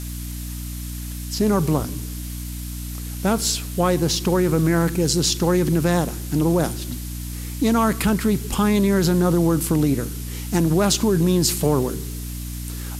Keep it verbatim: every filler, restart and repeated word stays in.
It's in our blood. That's why the story of America is the story of Nevada and the West. In our country, pioneer is another word for leader, and westward means forward.